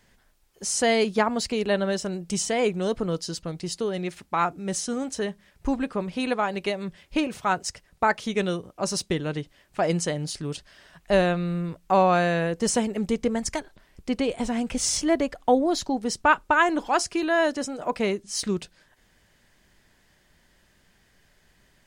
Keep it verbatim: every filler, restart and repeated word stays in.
sagde jeg måske et eller andet med sådan, de sagde ikke noget på noget tidspunkt. De stod egentlig bare med siden til publikum hele vejen igennem, helt fransk, bare kigger ned, og så spiller de fra ende til anden slut. Øhm, og øh, det sagde han, jamen, det er det, man skal. Det er det, altså han kan slet ikke overskue, hvis bare, bare en Roskilde, det er sådan, okay, slut.